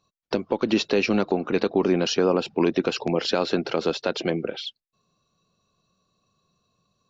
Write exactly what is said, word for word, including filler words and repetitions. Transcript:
Tampoc existeix una concreta coordinació de les polítiques comercials entre els Estats membres.